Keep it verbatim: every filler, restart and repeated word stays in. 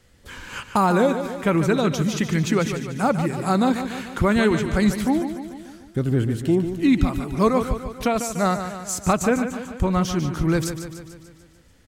Ale karuzela oczywiście kręciła się na Bielanach. Kłaniają się Państwu Piotr Wierzbicki i Paweł Loroch. Czas na spacer po naszym królewskim.